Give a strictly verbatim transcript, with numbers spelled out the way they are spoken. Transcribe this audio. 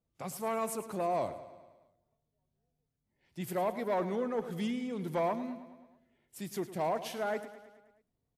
Das war also klar. Die Frage war nur noch, wie und wann sie zur Tat schreitet